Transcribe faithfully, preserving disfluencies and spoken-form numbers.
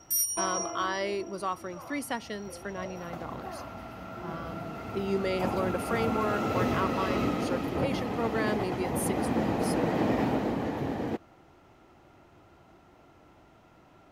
Um, I was offering three sessions for ninety-nine dollars. Um, you may have learned a framework or an outline in your certification program. Maybe it's six weeks.